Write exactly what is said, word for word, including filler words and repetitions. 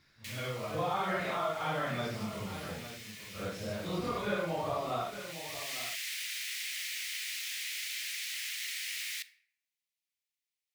No way. Well, I reckon I, I reckon those ones will be cool. But uh, we'll talk a little more about that.